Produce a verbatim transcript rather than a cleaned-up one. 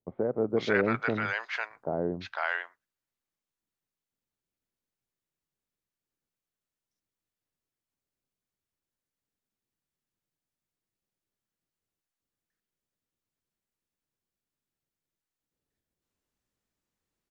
No sé, Red Dead no sé, Redemption, Red Dead Redemption, Skyrim. Skyrim.